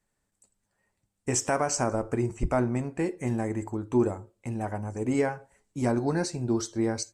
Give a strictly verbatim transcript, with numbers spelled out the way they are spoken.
Está basada principalmente en la agricultura, en la ganadería y algunas industrias